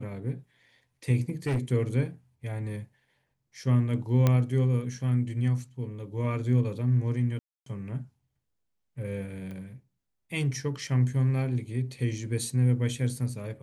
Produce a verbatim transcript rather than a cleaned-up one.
abi. Teknik direktörde yani şu anda Guardiola, şu an dünya futbolunda Guardiola'dan Mourinho'dan sonra eee, en çok Şampiyonlar Ligi tecrübesine ve başarısına sahip